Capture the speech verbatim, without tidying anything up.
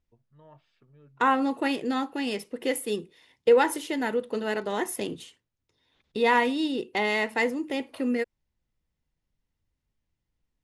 Nossa, meu Ah, eu Deus. não conhe... não a conheço, porque assim, eu assisti Naruto quando eu era adolescente. E aí, é, faz um tempo que o meu